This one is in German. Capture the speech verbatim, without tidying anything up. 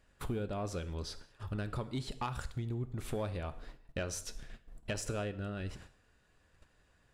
früher da sein muss. Und dann komme ich acht Minuten vorher erst, erst rein. Ne? Ich,